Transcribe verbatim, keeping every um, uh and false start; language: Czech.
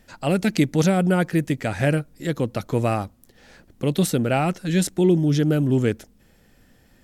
ale taky pořádná kritika her jako taková. Proto jsem rád, že spolu můžeme mluvit.